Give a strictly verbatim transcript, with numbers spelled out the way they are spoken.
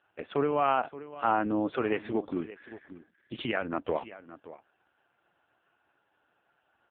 それはあのそれですごく一理あるなとは